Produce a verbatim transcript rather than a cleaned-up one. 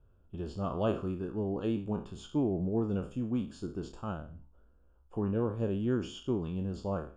It is not likely that little Abe went to school more than a few weeks at this time, for he never had a year's schooling in his life.